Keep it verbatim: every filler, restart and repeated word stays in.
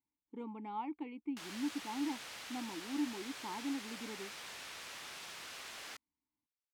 ரொம்ப நாள் கழித்து இன்னைக்கு தாங்க நம்ம ஊரு மொழி காதுல விழுகிறது.